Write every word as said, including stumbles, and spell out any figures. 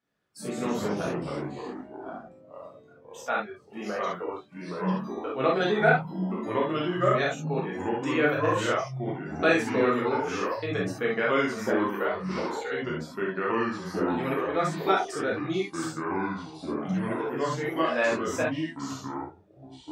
So you can also take standard V-main chord. But we're not going to do that. We're not going to do that. The actual chord is D over F. Plays chord, index finger, plays seventh fret, top string. Index finger. You want to keep it nice and flat so that mutes. And then set.